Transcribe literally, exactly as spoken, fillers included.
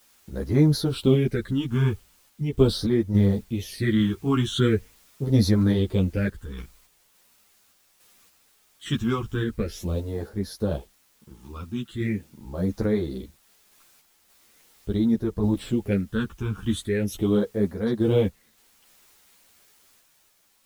Надеемся, что эта книга не последняя из серии Орриса «Внеземные контакты». Четвертое послание Христа. Владыке Майтреи. Принято по лучу контакта христианского эгрегора